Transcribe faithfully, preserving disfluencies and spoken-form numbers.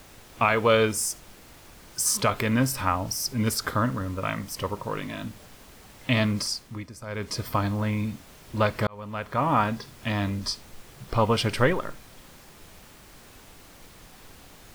I was stuck in this house, in this current room that I'm still recording in. And we decided to finally let go and let God and publish a trailer.